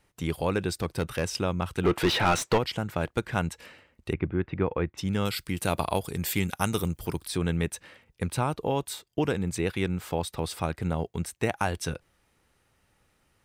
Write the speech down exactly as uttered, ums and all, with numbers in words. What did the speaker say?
Die Rolle des Doktor Dressler machte Ludwig Haas deutschlandweit bekannt. Der gebürtige Eutiner spielte aber auch in vielen anderen Produktionen mit, im Tatort oder in den Serien Forsthaus Falkenau und Der Alte.